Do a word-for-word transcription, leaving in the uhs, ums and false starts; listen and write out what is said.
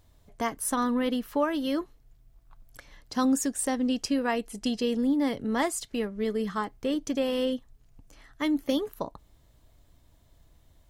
That song ready for you. Tongsuk seventy-two writes, D J Lena, it must be a really hot day today. I'm thankful.